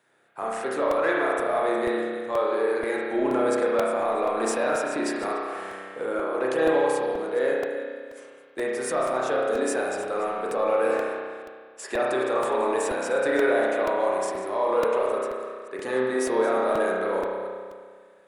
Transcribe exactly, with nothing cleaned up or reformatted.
Han förklarade med att ja, vi vill ha rent bord när vi ska börja förhandla om licens i Tyskland. Och det kan ju vara så, men det är, det är inte så att han köpte licens utan han betalade skatt utan att få någon licens. Jag tycker det är en klar varningssignal, och det är klart att det kan ju bli så i andra länder.